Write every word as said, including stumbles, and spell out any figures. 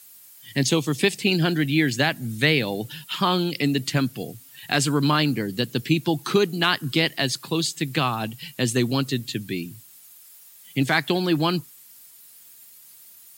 And so for fifteen hundred years, that veil hung in the temple as a reminder that the people could not get as close to God as they wanted to be. In fact, only one